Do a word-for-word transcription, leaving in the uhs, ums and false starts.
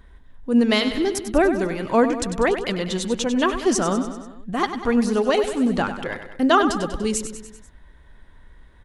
When the man commits burglary in order to break images which are not his own, that brings it away from the doctor and on to the policeman.